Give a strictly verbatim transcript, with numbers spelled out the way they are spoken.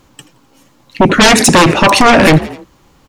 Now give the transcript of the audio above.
He proved to be popular and